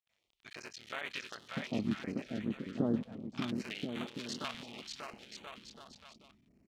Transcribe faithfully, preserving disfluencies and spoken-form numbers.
because it's very different, very different, very different. Start, start, start, start, start, start, start.